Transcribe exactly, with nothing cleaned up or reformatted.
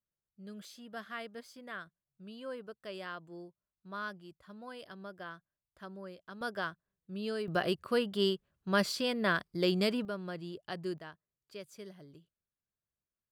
ꯅꯨꯡꯁꯤꯕ ꯍꯥꯏꯕꯁꯤꯅ ꯃꯤꯑꯣꯏꯕ ꯀꯌꯥꯕꯨ ꯃꯥꯒꯤ ꯊꯝꯃꯣꯏ ꯑꯃꯒ ꯊꯝꯃꯣꯏ ꯑꯃꯒ ꯃꯤꯑꯣꯏꯕ ꯑꯩꯈꯣꯏꯒꯤ ꯃꯁꯦꯟꯅ ꯂꯩꯅꯔꯤꯕ ꯃꯔꯤ ꯑꯗꯨꯗ ꯆꯦꯠꯁꯤꯜꯍꯜꯂꯤ꯫